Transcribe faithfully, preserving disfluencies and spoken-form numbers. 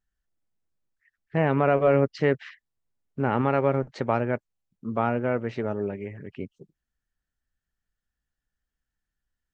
হ্যাঁ, আমার আবার হচ্ছে, না আমার আবার হচ্ছে বার্গার, বার্গার বেশি ভালো লাগে আর কি।